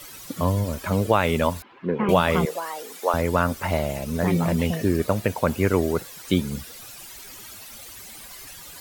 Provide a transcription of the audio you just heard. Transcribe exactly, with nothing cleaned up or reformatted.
อ๋อทั้งวัยเนาะหนึ่งวัยวัยวางแผนแล้วอีกอันนึงคือต้องเป็นคนที่รู้จริง